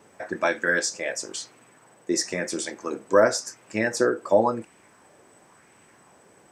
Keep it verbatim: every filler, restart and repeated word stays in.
affected by various cancers. These cancers include breast cancer, colon